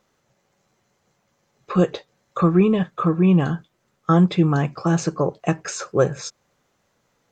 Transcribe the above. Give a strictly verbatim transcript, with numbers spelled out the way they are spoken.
Put Corrina Corrina onto my Classical X list.